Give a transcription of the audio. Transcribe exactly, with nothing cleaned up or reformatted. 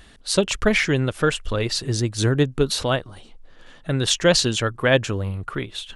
Such pressure in the first place is exerted but slightly, and the stresses are gradually increased.